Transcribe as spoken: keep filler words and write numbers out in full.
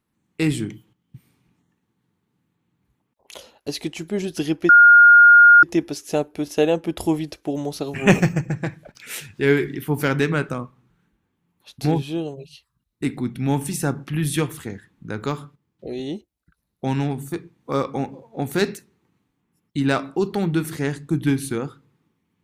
et je. Est-ce que tu peux juste répéter parce que c'est un peu, ça allait un peu trop vite pour mon cerveau là. Et, Il faut faire des maths, hein. Je te Mon, jure, mec. écoute, mon fils a plusieurs frères, d'accord? Oui. On en fait, euh, en en fait, il a autant de frères que de sœurs.